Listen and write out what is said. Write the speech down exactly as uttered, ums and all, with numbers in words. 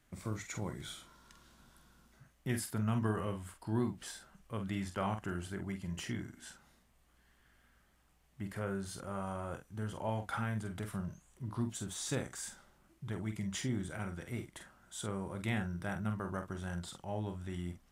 the first choice. It's the number of groups of these doctors that we can choose. Because uh, there's all kinds of different groups of six that we can choose out of the eight. So again, that number represents all of the